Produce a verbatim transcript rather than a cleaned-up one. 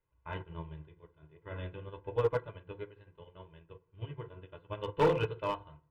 hay un aumento importante. Probablemente uno de los pocos departamentos que presentó un aumento muy importante de casos cuando todo el resto está bajando.